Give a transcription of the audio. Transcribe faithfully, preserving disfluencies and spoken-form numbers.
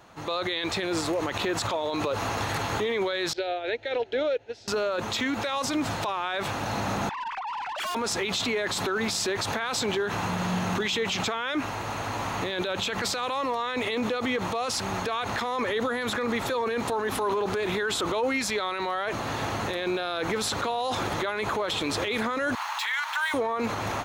bug antennas is what my kids call them. But anyways, uh, I think that'll do it. This is a two thousand five Thomas H D X thirty-six passenger. Appreciate your time. And uh, check us out online, N W bus dot com. Abraham's going to be filling in for me for a little bit here, so go easy on him, all right? And uh, give us a call if you got any questions. eight hundred, two three one